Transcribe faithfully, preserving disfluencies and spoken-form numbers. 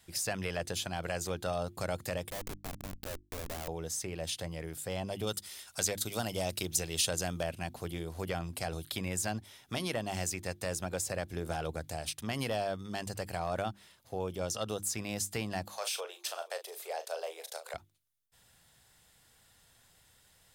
szemléletesen ábrázolta a karaktereket, például széles tenyerű fejennagyot, azért úgy van egy elképzelése az embernek, hogy ő hogyan kell, hogy kinézzen. Mennyire nehezítette ez meg a szereplőválogatást? Mennyire mentetek rá arra, hogy az adott színész tényleg hasonlítson a Petőfi által leírtakra?